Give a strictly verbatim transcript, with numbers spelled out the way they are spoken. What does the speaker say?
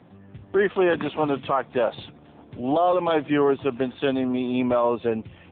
Briefly, I just wanted to talk this. A lot of my viewers have been sending me emails and